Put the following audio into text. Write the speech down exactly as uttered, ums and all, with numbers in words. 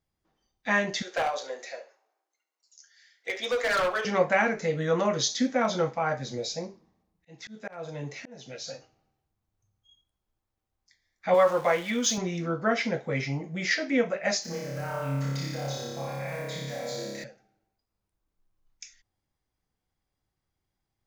and two thousand ten. If you look at our original data table, you'll notice two thousand five is missing and two thousand ten is missing. However, by using the regression equation, we should be able to estimate the value for two thousand five and two thousand ten.